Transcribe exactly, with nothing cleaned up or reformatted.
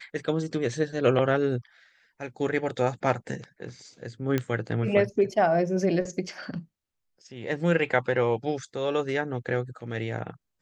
Es como si tuvieses el olor al, al curry por todas partes. Es, es muy fuerte, muy Sí lo he fuerte. escuchado, eso sí lo he escuchado. Sí, es muy rica, pero uf, todos los días no creo que comería.